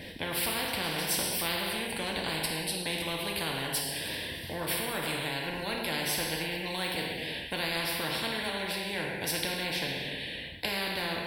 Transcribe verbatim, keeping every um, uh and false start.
There are five comments, so five of you have gone to iTunes and made lovely comments, or four of you have, and one guy said that he didn't like it, that I asked for one hundred dollars a year as a donation. And uh,